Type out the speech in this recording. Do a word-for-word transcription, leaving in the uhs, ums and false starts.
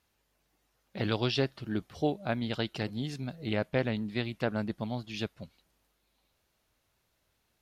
Elle rejette le pro-américanisme et appelle à une véritable indépendance du Japon.